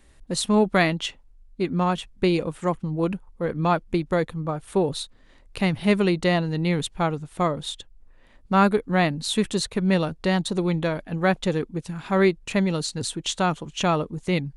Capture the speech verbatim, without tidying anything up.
A small branch, it might be of rotten wood, or it might be broken by force, came heavily down in the nearest part of the forest. Margaret ran, swift as Camilla, down to the window and rapped at it with a hurried tremulousness which startled Charlotte within.